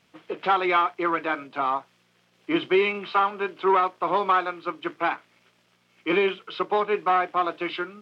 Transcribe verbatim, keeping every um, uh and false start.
Italia Irredenta, is being sounded throughout the home islands of Japan. It is supported by politicians,